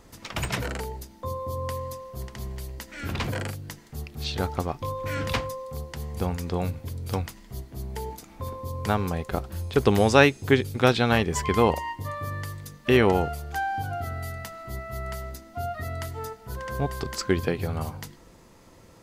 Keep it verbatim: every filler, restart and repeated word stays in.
白樺どんどんどん何枚かちょっとモザイク画じゃないですけど絵をもっと作りたいけどな。